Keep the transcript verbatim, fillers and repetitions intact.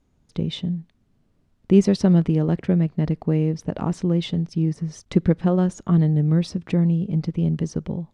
station. These are some of the electromagnetic waves that Oscillations uses to propel us on an immersive journey into the invisible.